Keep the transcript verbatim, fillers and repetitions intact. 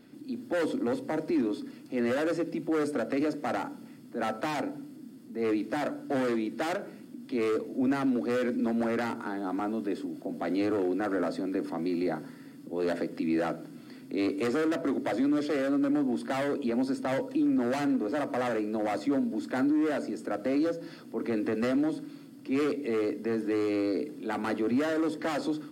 y pos los partidos, generar ese tipo de estrategias para tratar de evitar o evitar que una mujer no muera a manos de su compañero o una relación de familia o de afectividad. Eh, esa es la preocupación nuestra, es donde hemos buscado y hemos estado innovando, esa es la palabra, innovación, buscando ideas y estrategias, porque entendemos que eh, desde la mayoría de los casos